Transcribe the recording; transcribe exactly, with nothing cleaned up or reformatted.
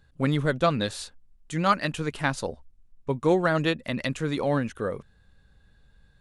When you have done this, do not enter the castle, but go round it and enter the orange grove.